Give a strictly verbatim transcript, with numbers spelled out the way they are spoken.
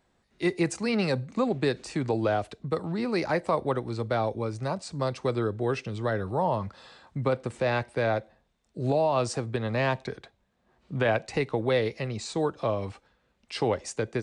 It, it's leaning a little bit to the left, but really I thought what it was about was not so much whether abortion is right or wrong, but the fact that laws have been enacted that take away any sort of choice, that this